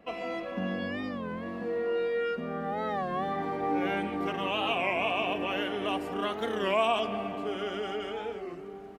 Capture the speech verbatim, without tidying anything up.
Entrava ella fragrante